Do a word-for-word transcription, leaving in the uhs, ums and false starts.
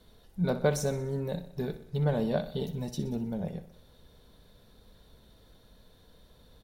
La balsamine de l'Himalaya est native de l'Himalaya.